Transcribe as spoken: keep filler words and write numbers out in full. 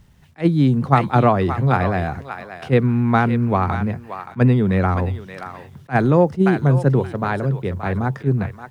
ไอ้ยีนความอร่อยทั้งหลายแหละเค็มมันหวานเนี่ยมันยังอยู่ในเราแต่โลกที่มันสะดวกสบายแล้วมันเปลี่ยนไปมากขึ้นน่ะ